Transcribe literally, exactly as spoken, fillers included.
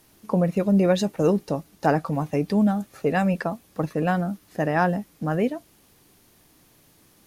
Comerció con diversos productos, tales como aceitunas, cerámica, porcelana, cereales, madera.